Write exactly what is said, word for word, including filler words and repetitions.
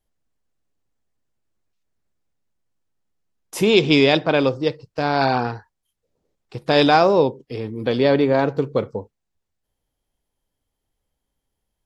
Sí, es ideal para los días que está, que está helado, eh, en realidad abriga harto el cuerpo.